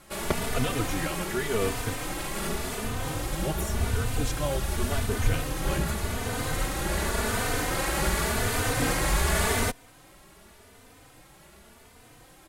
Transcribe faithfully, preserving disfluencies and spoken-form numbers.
Another geometry of Earth is called the microchannel plane.